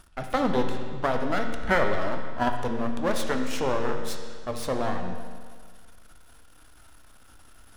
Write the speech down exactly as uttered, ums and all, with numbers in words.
I found it by the ninth parallel off the northwestern shores of Ceylon.